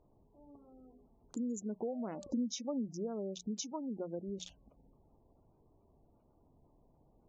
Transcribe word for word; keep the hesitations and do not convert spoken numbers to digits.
Ты незнакомая, ты ничего не делаешь, ничего не говоришь.